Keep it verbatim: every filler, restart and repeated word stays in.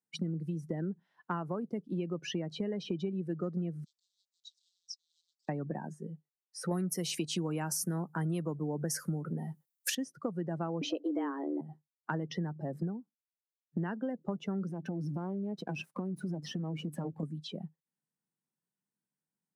głośnym gwizdem, a Wojtek i jego przyjaciele siedzieli wygodnie w krajobrazy. Słońce świeciło jasno, a niebo było bezchmurne. Wszystko wydawało się idealne. Ale czy na pewno? Nagle pociąg zaczął zwalniać, aż w końcu zatrzymał się całkowicie.